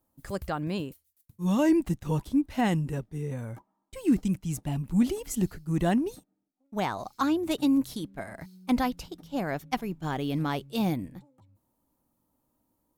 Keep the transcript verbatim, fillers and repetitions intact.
clicked on me. I'm the talking panda bear. Do you think these bamboo leaves look good on me? Well, I'm the innkeeper, and I take care of everybody in my inn.